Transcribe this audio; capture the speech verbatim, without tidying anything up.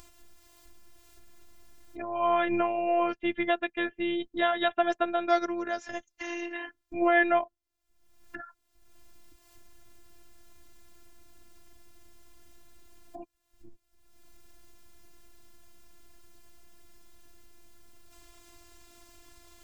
Ay, no, sí, fíjate que sí, ya, ya hasta me están dando agruras. eh. Bueno,